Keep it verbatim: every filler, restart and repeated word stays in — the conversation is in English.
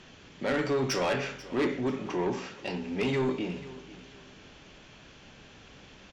Marigold Drive, Redwood Grove, and Mayo Inn.